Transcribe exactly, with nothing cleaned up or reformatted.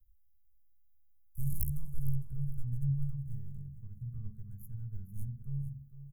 Sí, no, pero creo que también es bueno que, por ejemplo, lo que mencionas del viento,